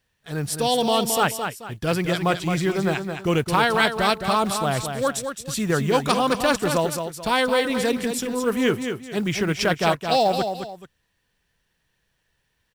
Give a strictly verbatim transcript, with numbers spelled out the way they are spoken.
and install them on site. It doesn't get much easier than that. Go to tire rack dot com slash sports to see their Yokohama test results, tire ratings, and consumer reviews. And be sure to check out all the